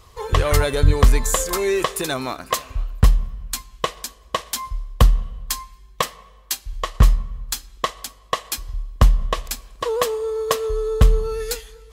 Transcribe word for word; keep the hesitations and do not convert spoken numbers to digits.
Yo, reggae music sweet, you know, man.